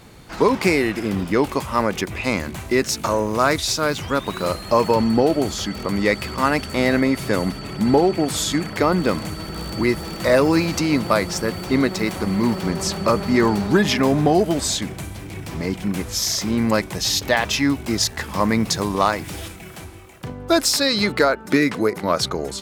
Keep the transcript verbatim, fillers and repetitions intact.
Located in Yokohama, Japan, it's a life-size replica of a mobile suit from the iconic anime film Mobile Suit Gundam, with L E D lights that imitate the movements of the original mobile suit, making it seem like the statue is coming to life. Let's say you've got big weight loss goals,